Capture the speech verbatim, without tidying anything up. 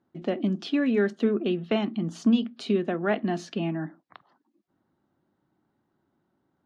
the interior through a vent and sneaked to the retina scanner.